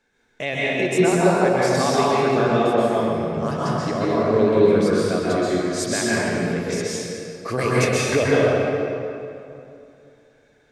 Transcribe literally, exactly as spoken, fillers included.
And it's not that I'm stopping what? The art world universe is about to smack in the face. Great, good.